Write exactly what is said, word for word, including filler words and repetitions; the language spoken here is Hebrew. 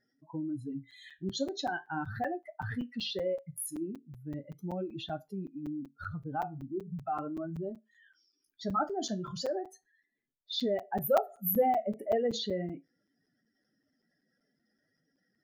המקום הזה. אני חושבת שהחלק הכי קשה אצלי, ואתמול ישבתי עם חברה ובדיוק דיברנו על זה, שאמרתי לה שאני חושבת שעזוב זה את אלה ש...